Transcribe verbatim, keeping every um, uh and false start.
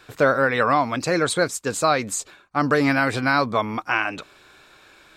there earlier on when Taylor Swift decides I'm bringing out an album and